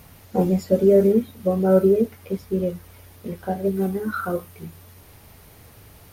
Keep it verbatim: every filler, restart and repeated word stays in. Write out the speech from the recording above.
Baina zorionez, bonba horiek ez ziren elkarrengana jaurti.